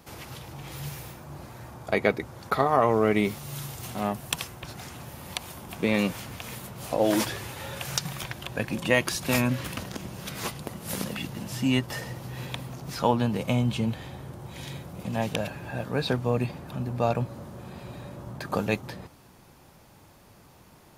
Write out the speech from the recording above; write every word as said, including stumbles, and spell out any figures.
I got the car already uh, being hauled back a jack stand. I don't know if you can see it. It's holding the engine, and I got a reservoir body on the bottom to collect